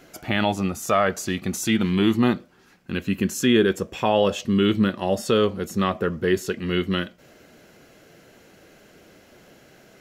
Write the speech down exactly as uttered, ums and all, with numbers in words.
panels in the side so you can see the movement. And if you can see it, it's a polished movement also. It's not their basic movement.